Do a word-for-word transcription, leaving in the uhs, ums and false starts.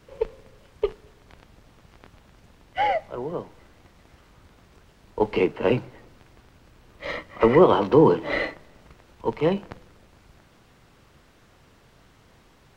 I will. Okay, Peg. I will. I'll do it. Okay?